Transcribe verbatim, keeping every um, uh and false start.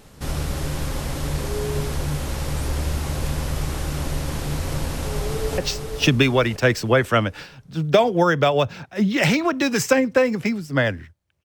That should be what he takes away from it. Don't worry about what he would do the same thing if he was the manager.